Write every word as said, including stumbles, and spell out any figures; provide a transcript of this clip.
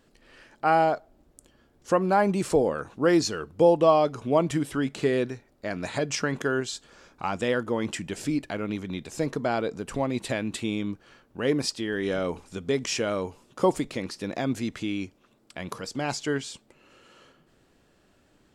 Uh, from ninety-four, Razor, Bulldog, one two three Kid, and the Head Shrinkers. Uh, they are going to defeat, I don't even need to think about it, the twenty ten team, Rey Mysterio, The Big Show, Kofi Kingston, M V P, and Chris Masters.